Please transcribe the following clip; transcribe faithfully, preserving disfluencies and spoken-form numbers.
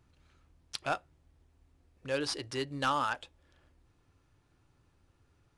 Oh, notice it did not